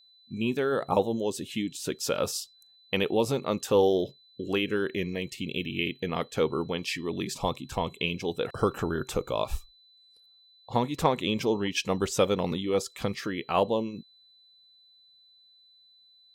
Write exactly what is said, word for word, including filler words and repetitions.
neither album was a huge success, and it wasn't until later in nineteen eighty-eight in October when she released Honky Tonk Angel that her career took off. Honky Tonk Angel reached number seven on the U S country album